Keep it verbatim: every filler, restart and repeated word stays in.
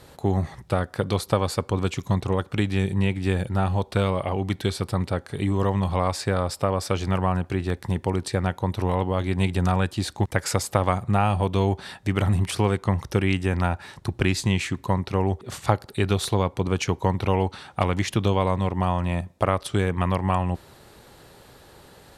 tak dostáva sa pod väčšiu kontrolu. Ak príde niekde na hotel a ubytuje sa tam, tak ju rovno hlásia a stáva sa, že normálne príde k nej polícia na kontrolu, alebo ak je niekde na letisku, tak sa stáva náhodou vybraným človekom, ktorý ide na tú prísnejšiu kontrolu. Fakt je doslova pod väčšou kontrolu, ale vyštudovala normálne, pracuje, má normálnu